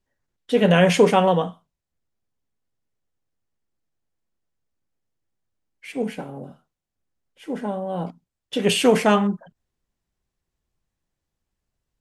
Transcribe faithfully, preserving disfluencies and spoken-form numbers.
这个男人受伤了吗？受伤了，受伤了。这个受伤